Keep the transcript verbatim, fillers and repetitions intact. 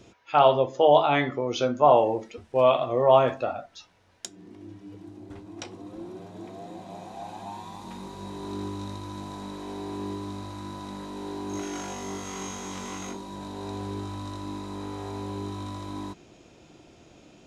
how the four angles involved were arrived at.